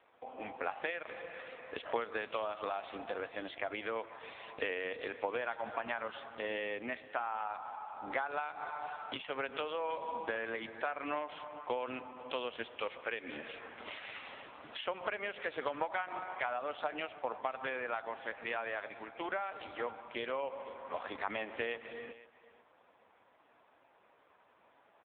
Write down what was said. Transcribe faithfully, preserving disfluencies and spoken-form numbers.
Un placer, después de todas las intervenciones que ha habido, eh, el poder acompañaros eh, en esta gala y sobre todo deleitarnos con todos estos premios. Son premios que se convocan cada dos años por parte de la Consejería de Agricultura y yo quiero, lógicamente,